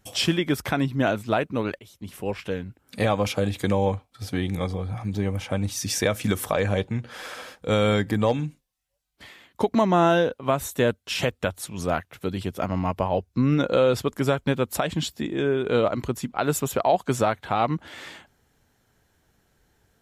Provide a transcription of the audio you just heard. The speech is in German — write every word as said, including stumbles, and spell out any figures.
Chilliges kann ich mir als Light Novel echt nicht vorstellen. Ja, wahrscheinlich genau. Deswegen, also haben sie ja wahrscheinlich sich sehr viele Freiheiten äh, genommen. Gucken wir mal, was der Chat dazu sagt, würde ich jetzt einfach mal behaupten. Äh, es wird gesagt, netter Zeichenstil, äh, im Prinzip alles, was wir auch gesagt haben.